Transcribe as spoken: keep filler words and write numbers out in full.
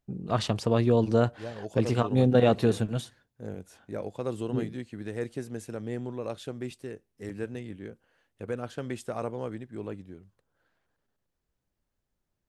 Akşam sabah yolda Yani o kadar belki zoruma kamyonda gidiyor ki. yatıyorsunuz. Evet. Ya o kadar zoruma gidiyor ki bir de herkes mesela memurlar akşam beşte evlerine geliyor. Ya ben akşam beşte arabama binip yola gidiyorum.